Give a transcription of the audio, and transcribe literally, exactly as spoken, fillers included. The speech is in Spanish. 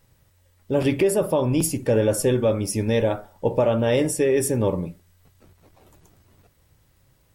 La riqueza faunística de la selva misionera o paranaense es enorme.